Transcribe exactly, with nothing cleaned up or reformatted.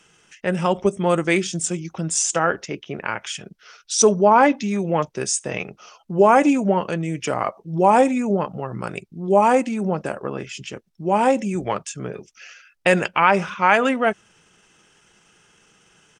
and help with motivation so you can start taking action. So why do you want this thing? Why do you want a new job? Why do you want more money? Why do you want that relationship? Why do you want to move? And I highly recommend